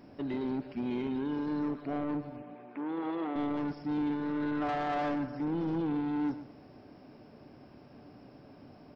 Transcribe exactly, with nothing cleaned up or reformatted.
الملك القدوس العزيز